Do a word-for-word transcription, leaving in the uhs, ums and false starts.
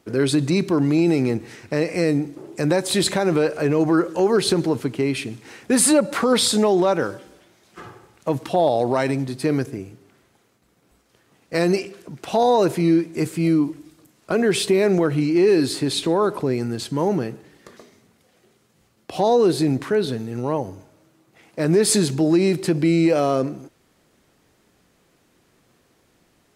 There's a deeper meaning, and and and, and that's just kind of a, an over oversimplification. This is a personal letter of Paul writing to Timothy. And Paul, if you if you understand where he is historically in this moment, Paul is in prison in Rome. And this is believed to be um,